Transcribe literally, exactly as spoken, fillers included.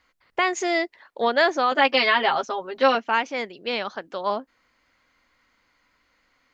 但是我那时候在跟人家聊的时候，我们就会发现里面有很多